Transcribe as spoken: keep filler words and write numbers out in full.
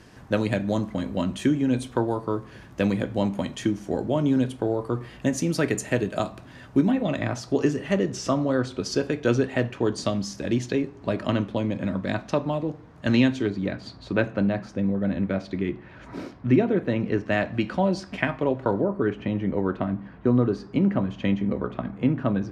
Then we had one point one two units per worker. Then we had one point two four one units per worker, and it seems like it's headed up. We might want to ask, well, is it headed somewhere specific? Does it head towards some steady state, like unemployment in our bathtub model? And the answer is yes. So that's the next thing we're going to investigate. The other thing is that because capital per worker is changing over time, you'll notice income is changing over time. Income is